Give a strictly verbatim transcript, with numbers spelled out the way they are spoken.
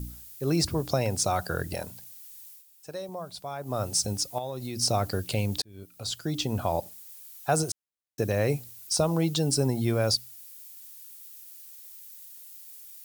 At least we're playing soccer again. Today marks five months since all of youth soccer came to a screeching halt. As it stands today, some regions in the U S